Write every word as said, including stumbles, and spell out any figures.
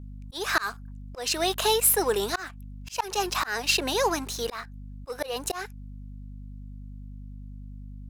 你好，我是 V K 四五零二，上战场是没有问题了，不过人家